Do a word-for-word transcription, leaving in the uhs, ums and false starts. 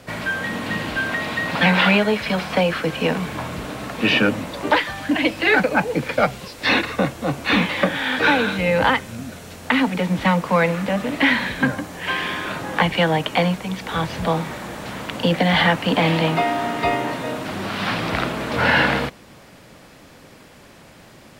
I really feel safe with you. You should. I do. I do. I, I hope it doesn't sound corny, does it? No. I feel like anything's possible, even a happy ending.